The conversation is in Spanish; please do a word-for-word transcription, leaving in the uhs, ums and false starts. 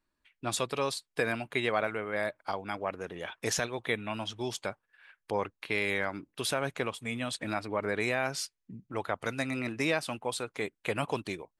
Nosotros tenemos que llevar al bebé a una guardería. Es algo que no nos gusta porque um, tú sabes que los niños en las guarderías lo que aprenden en el día son cosas que, que no es contigo.